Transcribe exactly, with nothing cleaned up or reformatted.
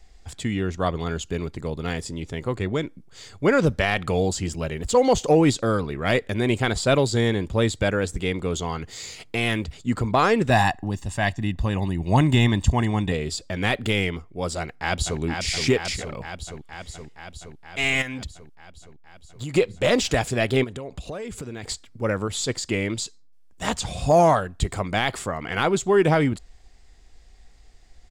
two years Robin Lehner's been with the Golden Knights, and you think, okay, when when are the bad goals he's letting? It's almost always early, right? And then he kind of settles in and plays better as the game goes on. And you combined that with the fact that he'd played only one game in twenty-one days, and that game was an absolute, an absolute shit show. Absolute, absolute, absolute, and you get benched after that game and don't play for the next, whatever, six games. That's hard to come back from. And I was worried how he would